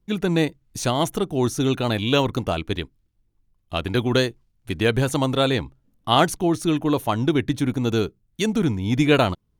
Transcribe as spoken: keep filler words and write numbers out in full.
ൽ തന്നെ ശാസ്ത്ര കോഴ്സുകൾക്കാണ് എല്ലാവർക്കും താൽപ്പര്യം. അതിൻ്റെ കൂടെ വിദ്യാഭ്യാസ മന്ത്രാലയം ആർട്ട്സ് കോഴ്സുകൾക്കുള്ള ഫണ്ട് വെട്ടിച്ചുരുക്കുന്നത് എന്തൊരു നീതികേടാണ്.